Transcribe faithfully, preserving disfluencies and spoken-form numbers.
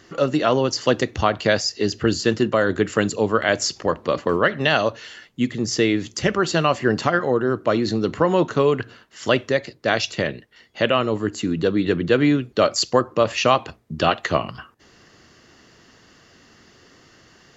of the Alouettes Flight Deck podcast is presented by our good friends over at SportBuff, where right now you can save ten percent off your entire order by using the promo code flight deck ten. Head on over to w w w dot sport buff shop dot com.